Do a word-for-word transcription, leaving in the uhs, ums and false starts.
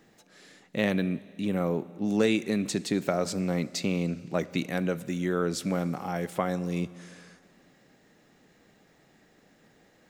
And in, you know, late into two thousand nineteen, like the end of the year, is when I finally